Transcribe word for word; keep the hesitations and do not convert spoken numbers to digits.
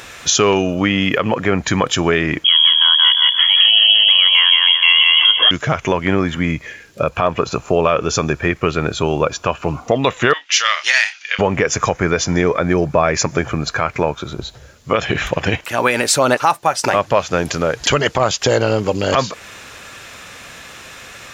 So we, I'm not giving too much away. Catalogue, you know, these wee uh, pamphlets that fall out of the Sunday papers, and it's all like stuff from from the future. Yeah. Everyone gets a copy of this, and they and they all buy something from this catalogue. So it's very funny. Can't wait, and it's on at half past nine. Half past nine tonight. Twenty past ten in Inverness. Um,